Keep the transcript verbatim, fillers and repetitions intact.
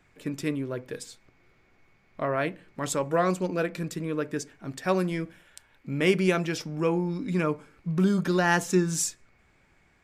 continue like this. All right? Marcel Brands won't let it continue like this. I'm telling you, maybe I'm just, ro- you know, blue glasses.